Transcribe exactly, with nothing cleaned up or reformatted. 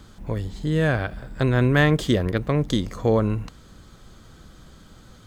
โหยเหี้ยอันนั้นแม่งเขียนกันต้องกี่คน